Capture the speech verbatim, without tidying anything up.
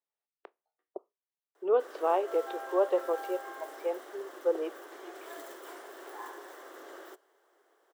Nur zwei der zuvor deportierten Patienten überlebten den Krieg.